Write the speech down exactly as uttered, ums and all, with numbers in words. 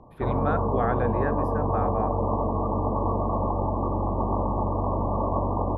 في الماء وعلى اليابسة مع بعض.